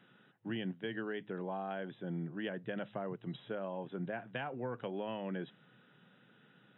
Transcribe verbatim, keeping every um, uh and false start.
reinvigorate their lives and re-identify with themselves. And that, that work alone is